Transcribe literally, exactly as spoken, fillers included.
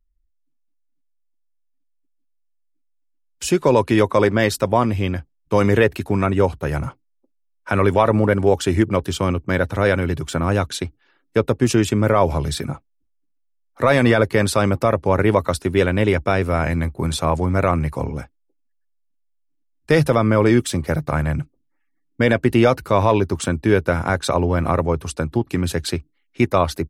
Psykologi, joka oli meistä vanhin, toimi retkikunnan johtajana. Hän oli varmuuden vuoksi hypnotisoinut meidät rajanylityksen ajaksi, jotta pysyisimme rauhallisina. Rajan jälkeen saimme tarpoa rivakasti vielä neljä päivää ennen kuin saavuimme rannikolle. Tehtävämme oli yksinkertainen. Meidän piti jatkaa hallituksen työtä X-alueen arvoitusten tutkimiseksi hitaasti